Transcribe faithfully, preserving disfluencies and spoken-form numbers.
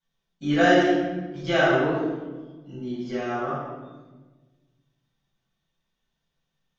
irari ryabo ntiryaba